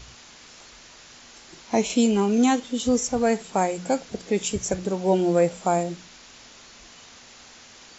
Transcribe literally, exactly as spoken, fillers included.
афина у меня отключился вай фай как подключиться к другому вай фаю